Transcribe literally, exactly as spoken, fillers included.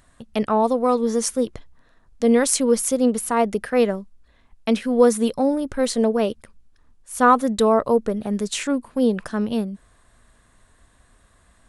and all the world was asleep. The nurse who was sitting beside the cradle, and who was the only person awake, saw the door open and the true queen come in.